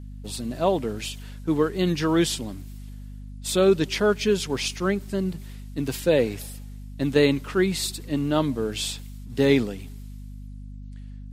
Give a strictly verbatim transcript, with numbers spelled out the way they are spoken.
and elders who were in Jerusalem. So the churches were strengthened in the faith, and they increased in numbers daily.